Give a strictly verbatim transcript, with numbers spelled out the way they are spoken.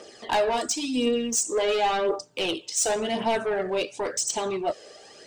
I want to use layout eight, so I'm going to hover and wait for it to tell me what